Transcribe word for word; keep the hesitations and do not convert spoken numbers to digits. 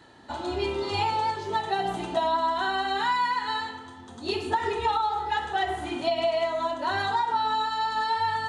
Не ведь нежно, как всегда, и взахнет, как посидела голова.